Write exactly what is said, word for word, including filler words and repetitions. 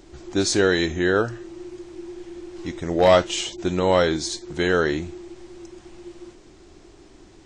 this area here, you can watch the noise vary